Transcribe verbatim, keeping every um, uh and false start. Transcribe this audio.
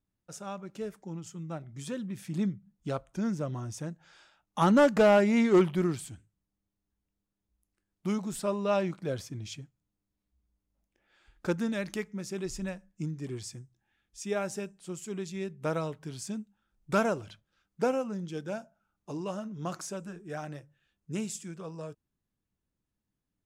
Ashab-ı Kehf konusundan güzel bir film yaptığın zaman sen ana gayeyi öldürürsün. Duygusallığa yüklersin işi. Kadın erkek meselesine indirirsin. Siyaset, sosyolojiye daraltırsın. Daralır. Daralınca da Allah'ın maksadı, yani ne istiyordu Allah?